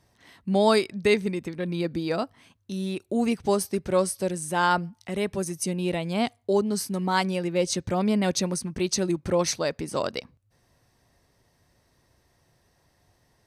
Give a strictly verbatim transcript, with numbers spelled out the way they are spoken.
Moj definitivno nije bio i uvijek postoji prostor za repozicioniranje, odnosno manje ili veće promjene, o čemu smo pričali u prošloj epizodi.